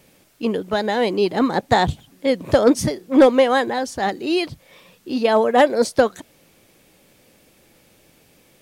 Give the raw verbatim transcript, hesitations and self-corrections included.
y nos van a venir a matar. Entonces no me van a salir y ahora nos toca